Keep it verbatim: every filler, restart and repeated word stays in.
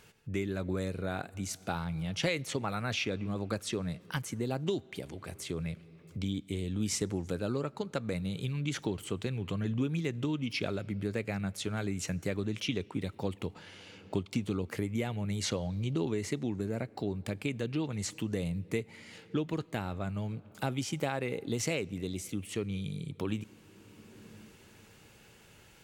della guerra di Spagna. C'è insomma la nascita di una vocazione, anzi della doppia vocazione di eh, Luis Sepúlveda. Lo racconta bene in un discorso tenuto nel duemiladodici alla Biblioteca Nazionale di Santiago del Cile, qui raccolto col titolo Crediamo nei sogni, dove Sepúlveda racconta che da giovane studente lo portavano a visitare le sedi delle istituzioni politiche